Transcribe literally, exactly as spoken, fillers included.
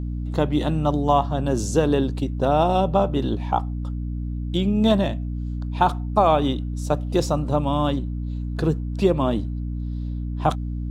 ബിഅന്നല്ലാഹ നസ്സലൽ കിതാബ bill ഹഖ്. ഇങ്ങനെ ഹഖായി, സത്യസന്ധമായി, കൃത്യമായി